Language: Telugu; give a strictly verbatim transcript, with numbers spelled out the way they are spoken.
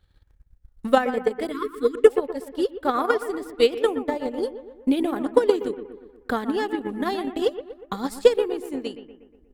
వాళ్ళ దగ్గర ఫోర్డ్ ఫోకస్కి కావలసిన స్పేర్లు ఉంటాయని నేను అనుకోలేదు, కానీ అవి ఉన్నాయంటే ఆశ్చర్యమేసింది.